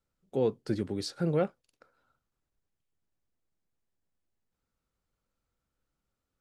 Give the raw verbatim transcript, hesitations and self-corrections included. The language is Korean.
거 드디어 보기 시작한 거야?